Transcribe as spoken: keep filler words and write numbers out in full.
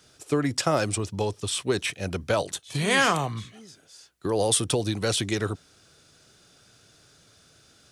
thirty times with both the switch and a belt. Damn. Jesus. Girl also told the investigator her